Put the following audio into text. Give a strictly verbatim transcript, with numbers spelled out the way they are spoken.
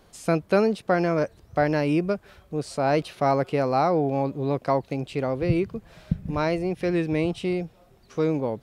Santana de Parna... Parnaíba, no site fala que é lá o, o local que tem que tirar o veículo, mas infelizmente foi um golpe.